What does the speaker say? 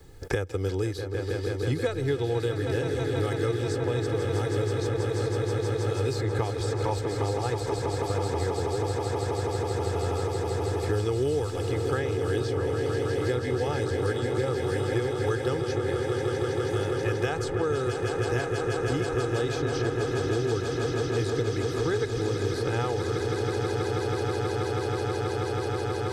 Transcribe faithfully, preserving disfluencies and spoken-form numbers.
At the Middle East. You got to hear the Lord every day. You know, I go to this place, I go to this place. Uh, this could cost, cost me my life. If you're in the war, like Ukraine or Israel, you got to be wise. Where do you go? Where do you go? Where don't you go? Uh, and that's where that deep relationship with the Lord is going to be critical in this hour.